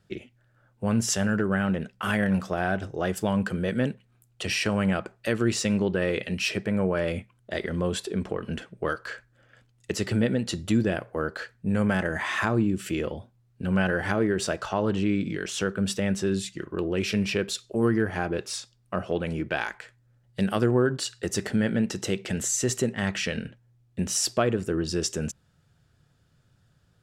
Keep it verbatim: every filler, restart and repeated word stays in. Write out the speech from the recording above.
one centered around an ironclad, lifelong commitment to showing up every single day and chipping away at your most important work. It's a commitment to do that work no matter how you feel, no matter how your psychology, your circumstances, your relationships, or your habits are holding you back. In other words, it's a commitment to take consistent action in spite of the resistance.